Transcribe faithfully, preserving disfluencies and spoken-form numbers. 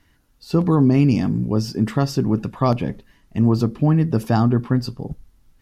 Subramaniam was entrusted with the project and was appointed the founder principal.